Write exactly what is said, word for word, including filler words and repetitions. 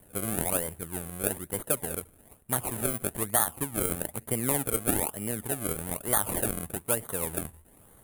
per un muore che viene un grande pescatore, ma c'è gente che va, che viene e che mentre va e mentre viene lascia anche queste robe.